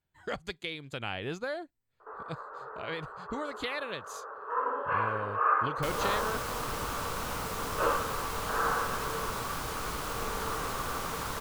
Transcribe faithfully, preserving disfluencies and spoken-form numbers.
of the game tonight, is there? I mean, who are the candidates? Uh, Luke Hochhaver?